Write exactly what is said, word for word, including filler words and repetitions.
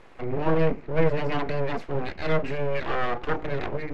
Good morning, ladies and gentlemen. That's from the energy uh, company that we